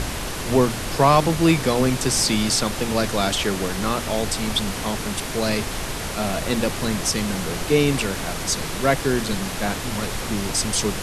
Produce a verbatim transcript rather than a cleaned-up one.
we're probably going to see something like last year where not all teams in the conference play uh, end up playing the same number of games or have the same records, and that might create some sort of